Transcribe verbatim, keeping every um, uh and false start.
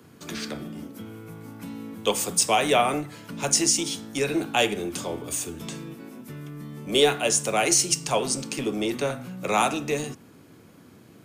gestanden. Doch vor zwei Jahren hat sie sich ihren eigenen Traum erfüllt. Mehr als dreißigtausend Kilometer radelte